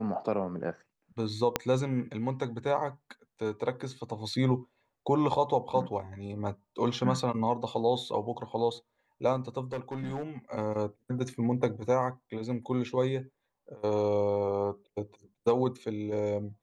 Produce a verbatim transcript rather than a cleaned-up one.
محترمة من الآخر. بالظبط، لازم المنتج بتاعك ت- تركز في تفاصيله كل خطوة مم. بخطوة. يعني ما تقولش مم. مثلا النهاردة خلاص أو بكرة خلاص، لا أنت تفضل كل يوم آه، تجدد في المنتج بتاعك. لازم كل شوية آه، ت- تزود في